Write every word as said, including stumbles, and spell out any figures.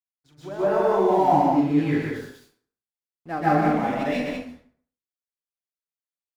is well along in years. Now, now you might think,